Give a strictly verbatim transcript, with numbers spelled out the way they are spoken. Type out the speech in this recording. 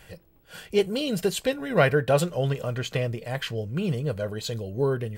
It means that Spin Rewriter doesn't only understand the actual meaning of every single word in